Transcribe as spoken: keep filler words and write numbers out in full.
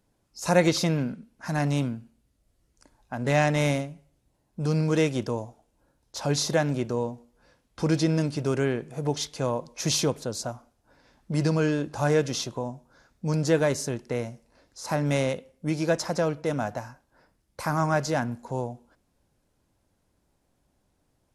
살아계신 하나님, 내 안에 눈물의 기도, 절실한 기도, 부르짖는 기도를 회복시켜 주시옵소서. 믿음을 더하여 주시고 문제가 있을 때, 삶의 위기가 찾아올 때마다 당황하지 않고